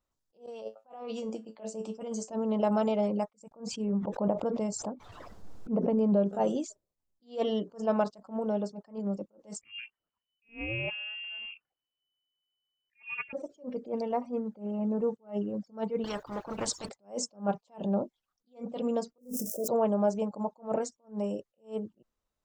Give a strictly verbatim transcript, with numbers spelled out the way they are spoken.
Eh, para identificarse hay diferencias también en la manera en la que se concibe un poco la protesta, dependiendo del país, y el, pues la marcha como uno de los mecanismos de protesta. La percepción que tiene la gente en Uruguay, en su mayoría, como con respecto a esto, a marchar, ¿no? Y en términos políticos, o bueno, más bien como cómo responde el